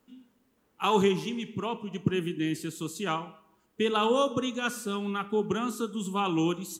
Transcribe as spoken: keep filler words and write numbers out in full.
ao regime próprio de previdência social, pela obrigação na cobrança dos valores